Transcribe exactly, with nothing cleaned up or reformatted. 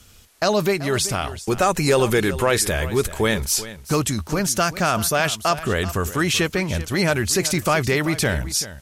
Elevate your style without the elevated price tag with Quince. Go to quince dot com slash upgrade for free shipping and three sixty-five day returns.